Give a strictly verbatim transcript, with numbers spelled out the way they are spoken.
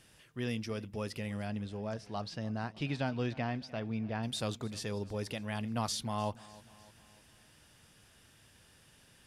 Really enjoyed the boys getting around him as always. Love seeing that. Kickers don't lose games, they win games. So it was good to see all the boys getting around him. Nice smile.